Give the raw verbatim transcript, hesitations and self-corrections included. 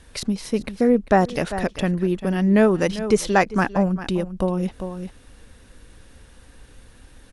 Makes me think very badly of Captain Reed when I know that he disliked my own dear boy.